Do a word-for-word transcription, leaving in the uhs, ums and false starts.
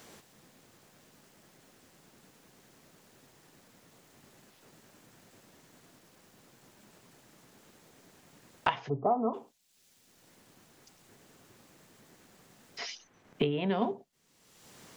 Africano. Sí, ¿no?